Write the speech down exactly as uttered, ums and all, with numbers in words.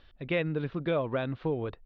Again the little girl ran forward.